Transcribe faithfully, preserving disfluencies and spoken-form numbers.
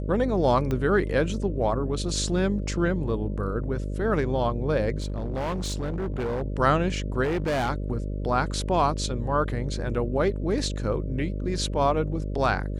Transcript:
Running along the very edge of the water was a slim, trim little bird with fairly long legs, a long, slender bill, brownish-gray back with black spots and markings, and a white waistcoat neatly spotted with black.